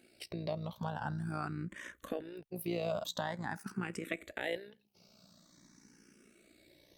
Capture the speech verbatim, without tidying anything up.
dann nochmal anhören kommen. Wir steigen einfach mal direkt ein.